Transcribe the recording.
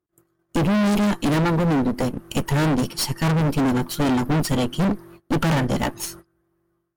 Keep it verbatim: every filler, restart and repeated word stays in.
Irunera eramango ninduten, eta handik sakarbentina batzuen laguntzarekin, iparralderantz.